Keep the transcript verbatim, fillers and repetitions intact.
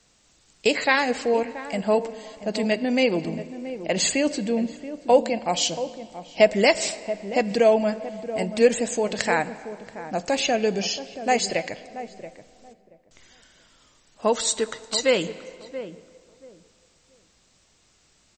Ik ga ervoor en hoop dat u met me mee wilt doen. Er is veel te doen, ook in Assen. Heb lef, heb dromen en durf ervoor te gaan. Natasja Lubbers, lijsttrekker. Hoofdstuk twee.